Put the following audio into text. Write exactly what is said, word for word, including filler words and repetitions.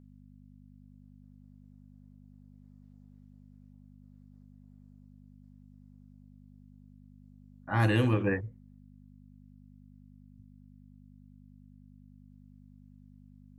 Caramba, velho.